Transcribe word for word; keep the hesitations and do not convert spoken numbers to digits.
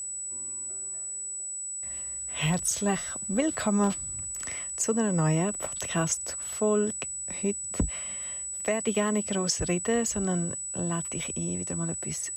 Herzlich willkommen zu einer neuen Podcast-Folge. Heute werde ich gar nicht gross reden, sondern lade dich ein, wieder mal etwas